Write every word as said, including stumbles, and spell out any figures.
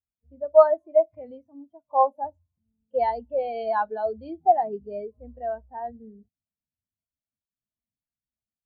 sí te puedo decir es que él hizo muchas cosas que hay que aplaudírselas y que él siempre va a estar